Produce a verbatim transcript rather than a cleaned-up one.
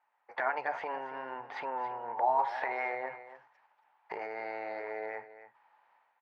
electrónica sin, sin voces, eh,